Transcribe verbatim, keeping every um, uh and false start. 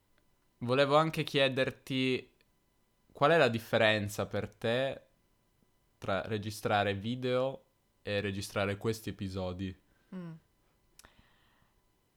Volevo anche chiederti qual è la differenza per te tra registrare video e registrare questi episodi? Mm.